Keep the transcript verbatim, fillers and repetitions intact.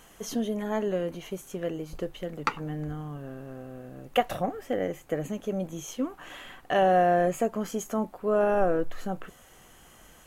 Gestion générale du festival Les Utopiales depuis maintenant euh, quatre ans, c'était la, la cinquième édition. Euh, ça consiste en quoi euh, tout simplement